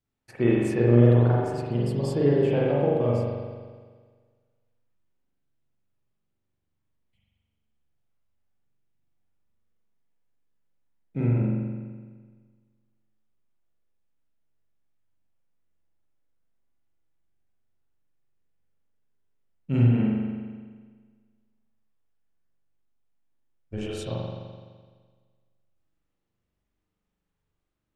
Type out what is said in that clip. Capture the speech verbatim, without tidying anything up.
Você você não ia tocar nesses quinhentos, você ia deixar ele na poupança. Uhum. Uhum. Veja só.